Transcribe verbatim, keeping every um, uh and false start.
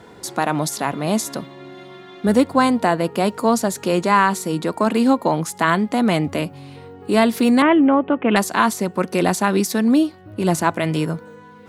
para mostrarme esto. Me doy cuenta de que hay cosas que ella hace y yo corrijo constantemente y al final noto que las hace porque las ha visto en mí y las ha aprendido.